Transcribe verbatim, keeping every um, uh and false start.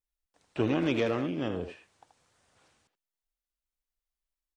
دنیا نگرانی نداشت.